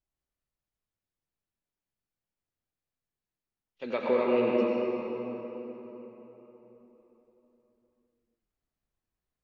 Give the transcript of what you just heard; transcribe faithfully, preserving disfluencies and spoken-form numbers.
شجع كورة مين؟